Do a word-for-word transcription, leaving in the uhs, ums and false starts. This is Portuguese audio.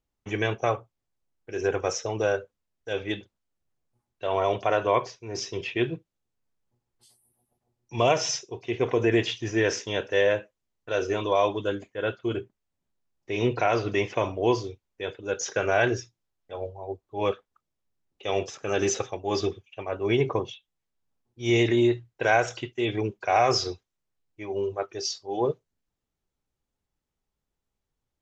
mental, preservação da, da vida. Então é um paradoxo nesse sentido. Mas o que, que eu poderia te dizer assim, até trazendo algo da literatura? Tem um caso bem famoso dentro da psicanálise, que é um autor, que é um psicanalista famoso chamado Winnicott, e ele traz que teve um caso de uma pessoa